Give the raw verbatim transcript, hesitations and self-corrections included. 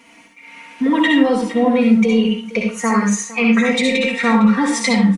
Morton was born in Dade, Texas, and graduated from Huston